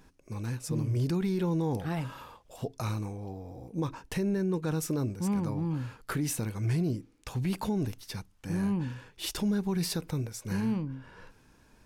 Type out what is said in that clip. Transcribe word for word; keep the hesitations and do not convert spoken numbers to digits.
のねその緑色の、うんはい、あのまあ、天然のガラスなんですけど、うんうん、クリスタルが目に飛び込んできちゃって、うん、一目惚れしちゃったんですね、うん